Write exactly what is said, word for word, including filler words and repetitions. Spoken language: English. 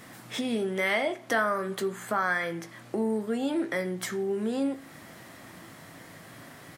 He knelt down to find Urim and Thummim.